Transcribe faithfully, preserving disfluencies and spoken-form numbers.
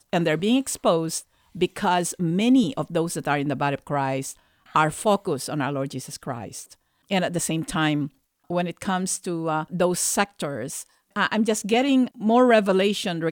and they're being exposed because many of those that are in the body of Christ are focused on our Lord Jesus Christ. And at the same time, when it comes to uh, those sectors, uh, I'm just getting more revelation